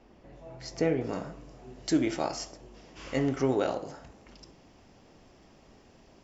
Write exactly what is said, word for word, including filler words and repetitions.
Sterimar Tubifast and Growell